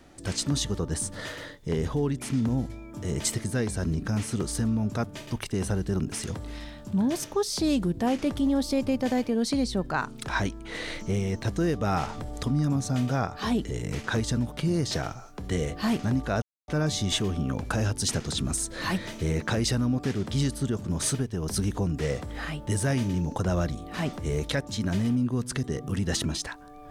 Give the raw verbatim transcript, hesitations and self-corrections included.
たちの仕事です。えー、法律にも、えー、知的財産に関する専門家と規定されてるんですよ。もう少し具体的に教えていただいてよろしいでしょうか。はい、えー、例えば富山さんが、はいえー、会社の経営者で何か新しい商品を開発したとします。はいえー、会社の持てる技術力のすべてをつぎ込んで、はい、デザインにもこだわり、はいえー、キャッチーなネーミングをつけて売り出しました。